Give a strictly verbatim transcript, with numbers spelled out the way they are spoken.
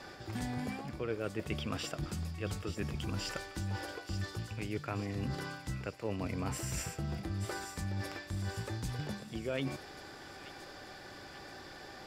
これが出てきました。やっと出てきました。床面だと思います。意外。